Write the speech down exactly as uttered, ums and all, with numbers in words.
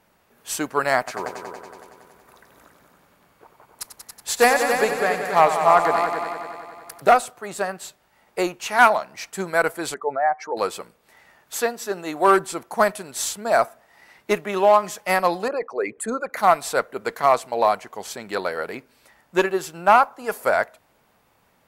Supernatural. Standard Big Bang cosmogony thus presents a challenge to metaphysical naturalism, since, in the words of Quentin Smith, it belongs analytically to the concept of the cosmological singularity that it is not the effect